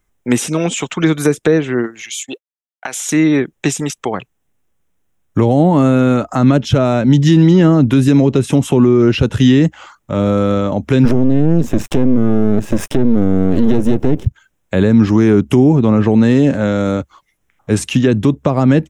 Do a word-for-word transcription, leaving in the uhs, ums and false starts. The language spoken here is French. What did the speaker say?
Mais sinon, sur tous les autres aspects, je, je suis assez pessimiste pour elle. Laurent, euh, un match à midi et demi, hein, deuxième rotation sur le Châtrier, euh, en pleine journée, c'est ce qu'aime, euh, c'est ce qu'aime euh, Iga Swiatek. Elle aime jouer tôt dans la journée. Euh, est-ce qu'il y a d'autres paramètres